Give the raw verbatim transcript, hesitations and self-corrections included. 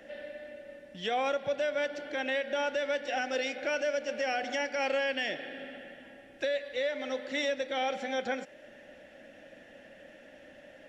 Europe दे विच Canada दे विच अमरीका दे विच दिहाड़ियां कर रहे ने ते ये मनुखी अधिकार संगठन